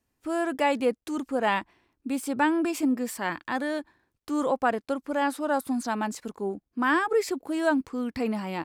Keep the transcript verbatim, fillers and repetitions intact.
फोर गाइडेड टुरफोरा बेसेबां बेसेन गोसा आरो टुर अपारेटरफोरा सरासनस्रा मानसिफोरखौ माब्रै सोबख'यो आं फोथायनो हाया!